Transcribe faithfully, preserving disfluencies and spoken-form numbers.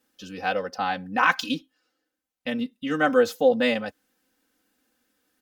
as we had over time, Naki. And you remember his full name.